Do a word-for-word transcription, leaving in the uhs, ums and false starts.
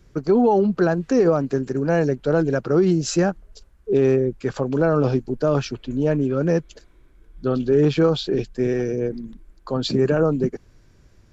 porque hubo un planteo ante el Tribunal Electoral de la provincia eh, que formularon los diputados Justiniani y Donet, donde ellos este, consideraron de que